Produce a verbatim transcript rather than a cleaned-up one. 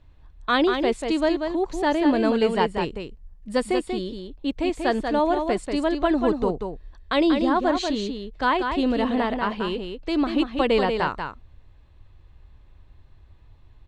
आणि फेस्टिवल खूप सारे मनवले जाते, जसे की इथे सनफ्लॉवर फेस्टिवल पण होतो आणि ह्या वर्षी काय थीम राहणार आहे ते माहीत पडेल आता.